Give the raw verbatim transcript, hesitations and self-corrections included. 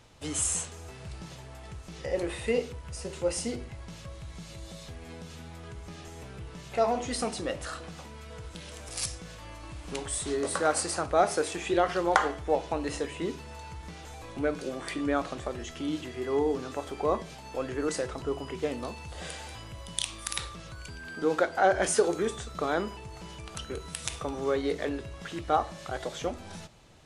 vis. Elle fait cette fois-ci quarante-huit centimètres. Donc c'est assez sympa, ça suffit largement pour pouvoir prendre des selfies. Ou même pour vous filmer en train de faire du ski, du vélo ou n'importe quoi. Bon, du vélo ça va être un peu compliqué à une main. Donc assez robuste quand même. Parce que comme vous voyez elle ne plie pas à la torsion.